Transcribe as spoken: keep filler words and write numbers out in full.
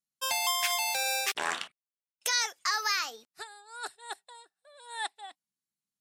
Go away!